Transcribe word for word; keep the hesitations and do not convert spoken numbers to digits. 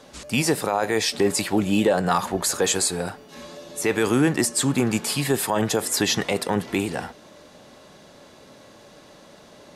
Diese Frage stellt sich wohl jeder Nachwuchsregisseur. Sehr berührend ist zudem die tiefe Freundschaft zwischen Ed und Bela.